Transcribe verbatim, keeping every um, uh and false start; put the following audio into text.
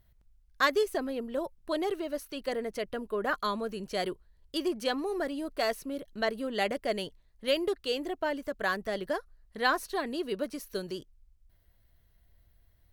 అదే సమయంలో, పునర్వ్యవస్థీకరణ చట్టం కూడా ఆమోదించారు, ఇది జమ్మూ మరియు కాశ్మీర్ మరియు లడఖ్ అనే రెండు కేంద్రపాలిత ప్రాంతాలుగా రాష్ట్రాన్ని విభజిస్తుంది.